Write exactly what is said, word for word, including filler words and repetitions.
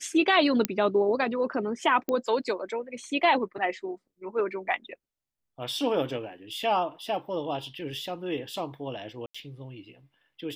膝盖用的比较多，我感觉我可能下坡走久了之后，那个膝盖会不太舒服，你会有这种感觉？啊，是会有这种感觉。下下坡的话是就是相对上坡来说轻松一些，就